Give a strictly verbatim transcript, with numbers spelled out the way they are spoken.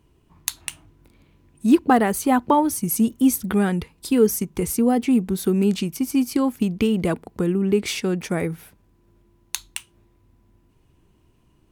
Yípadà sí apá òsì sí East Grand kí o sì tẹ̀síwájú ibùsọ̀ méjì títí tí ó fi dé ìdàpọ̀ pẹ̀lú Lakeshore Drive.